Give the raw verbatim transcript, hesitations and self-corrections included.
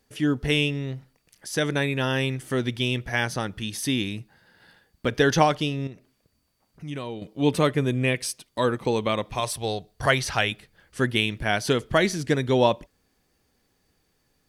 if you're paying seven ninety-nine for the Game Pass on P C, but they're talking, you know, we'll talk in the next article about a possible price hike for Game Pass. So if price is going to go up